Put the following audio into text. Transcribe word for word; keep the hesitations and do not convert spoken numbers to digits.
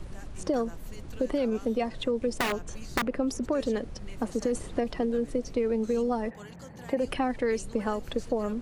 Still, with him in the actual result, they become subordinate, as it is their tendency to do in real life, to the characters they help to form.